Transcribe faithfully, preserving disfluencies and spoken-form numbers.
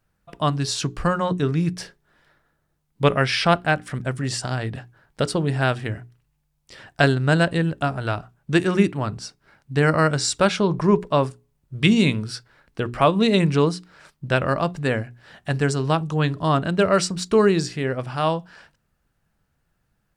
on this supernal elite, but are shot at from every side. That's what we have here. Al-Mala'il A'la, the elite ones. There are a special group of beings, they're probably angels, that are up there. And there's a lot going on. And there are some stories here of how